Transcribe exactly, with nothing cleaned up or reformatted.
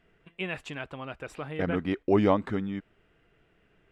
Én ezt csináltam a Tesla helyében. Emögé olyan könnyű